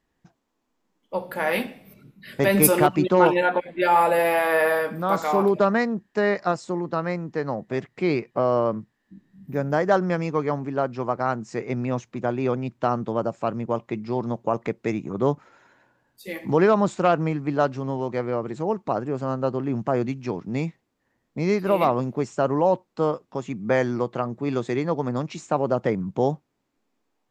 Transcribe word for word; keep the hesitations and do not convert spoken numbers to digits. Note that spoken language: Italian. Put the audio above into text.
Ok. perché Penso non in capitò. maniera cordiale, No, pacata. assolutamente, assolutamente no, perché eh, io andai dal mio amico che ha un villaggio vacanze e mi ospita lì ogni tanto, vado a farmi qualche giorno o qualche periodo. Sì. Voleva mostrarmi il villaggio nuovo che aveva preso col padre, io sono andato lì un paio di giorni, mi ritrovavo Sì. in questa roulotte così bello, tranquillo, sereno come non ci stavo da tempo.